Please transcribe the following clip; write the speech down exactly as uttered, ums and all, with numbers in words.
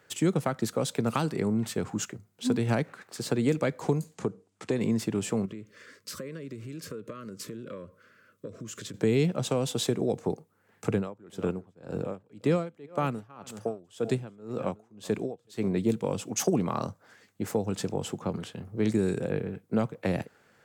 styrker faktisk også generelt evnen til at huske. Så det, har ikke, så det hjælper ikke kun på, på den ene situation. Det træner i det hele taget barnet til at, at huske tilbage, og så også at sætte ord på, på den oplevelse, der nu har været. Og i det øjeblik, barnet har et sprog, så det her med at kunne sætte ord på tingene, hjælper os utrolig meget i forhold til vores hukommelse, hvilket øh, nok er